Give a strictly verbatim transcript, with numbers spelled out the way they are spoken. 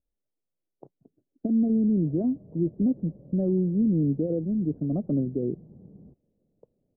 Amayen inga deg snat n tesnawiyin yemgaraden deg temnaḍt n Bgayet.